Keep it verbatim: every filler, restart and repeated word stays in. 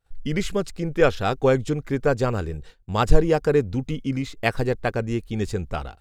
ইলিশ মাছ কিনতে আসা কয়েকজন ক্রেতা জানালেন, মাঝারি আকারের দু'টি ইলিশ এক হাজার টাকা দিয়ে কিনেছেন তাঁরা